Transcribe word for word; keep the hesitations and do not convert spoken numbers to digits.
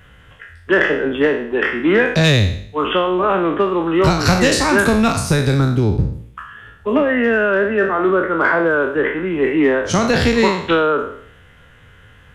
داخل الجهات الداخليه. ايه وان شاء الله ننتظروا اليوم. قداش عندكم نقص سيد المندوب؟ والله هذه معلومات المحله الداخليه. هي شو داخليه؟